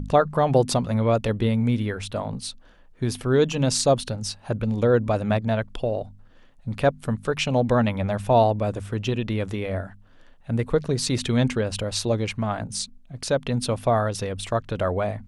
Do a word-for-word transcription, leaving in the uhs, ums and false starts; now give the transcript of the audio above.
Clark grumbled something about there being meteor stones, whose ferruginous substance had been lured by the magnetic pole, and kept from frictional burning in their fall by the frigidity of the air, and they quickly ceased to interest our sluggish minds, except in so far as they obstructed our way.